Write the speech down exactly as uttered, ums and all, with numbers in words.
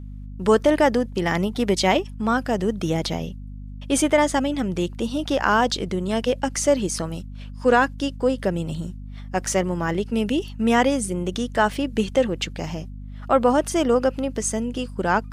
बोतल का दूध पिलाने की बजाय माँ का दूध दिया जाए। इसी तरह सामीन, हम देखते हैं कि आज दुनिया के अक्सर हिस्सों में खुराक की कोई कमी नहीं। अक्सर ममालिक में भी म्यारे ज़िंदगी काफ़ी बेहतर हो चुका है और बहुत से लोग अपनी पसंद की खुराक